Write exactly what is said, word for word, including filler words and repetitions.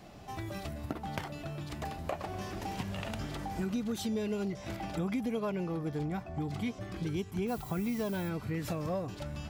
여기 보시면은 여기 들어가는 거거든요. 여기. 근데 얘, 얘가 걸리잖아요. 그래서